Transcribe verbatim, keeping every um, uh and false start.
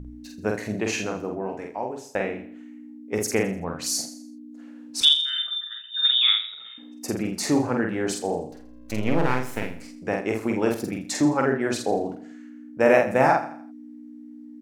the condition of the world, they always say it's getting worse. So, to be two hundred years old, do you and I think that if we live to be two hundred years old, that at that